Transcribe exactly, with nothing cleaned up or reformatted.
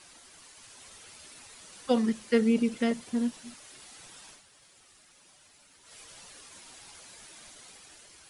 Come ti devi riflettere?